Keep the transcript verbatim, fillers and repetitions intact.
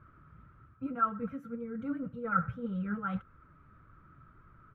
you know, because when you're doing E R P, you're like,